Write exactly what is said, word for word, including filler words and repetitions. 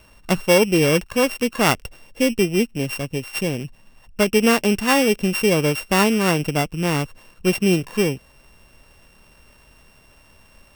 A full beard, closely cropped, hid the weakness of his chin, but did not entirely conceal those fine lines about the mouth which mean cruel.